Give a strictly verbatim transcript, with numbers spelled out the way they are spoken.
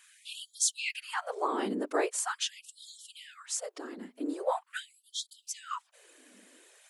Hang Miss Waggity on the line in the bright sunshine for half an hour, said Dinah, and you won't know when she comes out.